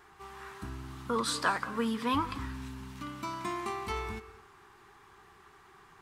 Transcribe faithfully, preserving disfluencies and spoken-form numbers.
We'll start weaving.